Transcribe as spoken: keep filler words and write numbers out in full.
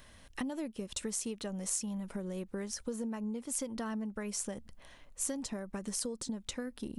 Another gift received on the scene of her labors was a magnificent diamond bracelet, sent her by the Sultan of Turkey